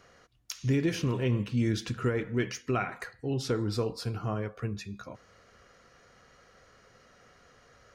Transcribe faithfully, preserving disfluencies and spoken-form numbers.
The additional ink used to create rich black also results in higher printing costs.